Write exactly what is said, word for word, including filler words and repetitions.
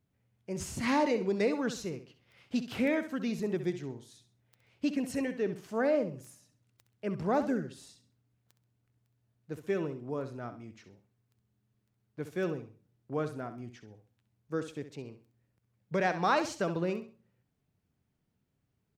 and saddened when they were sick. He cared for these individuals. He considered them friends and brothers. The feeling was not mutual. The feeling was not mutual. Verse fifteen. But at my stumbling,